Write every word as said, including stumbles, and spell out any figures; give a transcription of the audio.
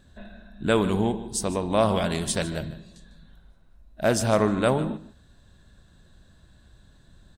لونه صلى الله عليه وسلم أزهر اللون